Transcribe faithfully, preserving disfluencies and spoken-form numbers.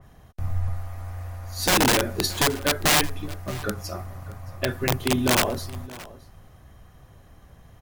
Celia stood apparently apparently lost.